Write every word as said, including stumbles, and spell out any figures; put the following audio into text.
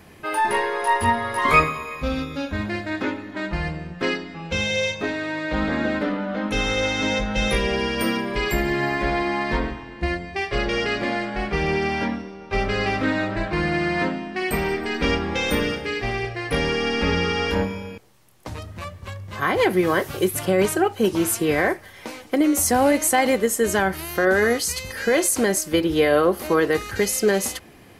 Hi everyone, it's Carrie's Little Piggies here, and I'm so excited. This is our first Christmas video for the Christmas